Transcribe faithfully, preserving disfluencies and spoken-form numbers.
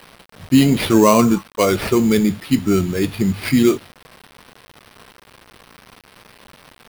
being surrounded by so many people made him feel